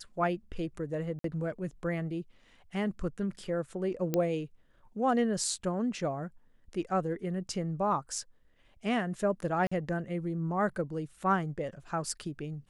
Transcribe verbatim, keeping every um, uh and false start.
white paper that had been wet with brandy, and put them carefully away, one in a stone jar, the other in a tin box, and felt that I had done a remarkably fine bit of housekeeping.